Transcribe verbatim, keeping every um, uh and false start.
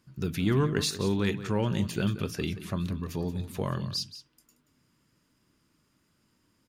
The viewer is slowly drawn into empathy from the revolving forms.